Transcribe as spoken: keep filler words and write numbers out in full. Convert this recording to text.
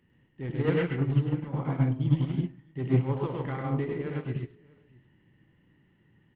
Der Lehrstuhl sucht noch einen Hiwi, der die Hausaufgaben der Erstis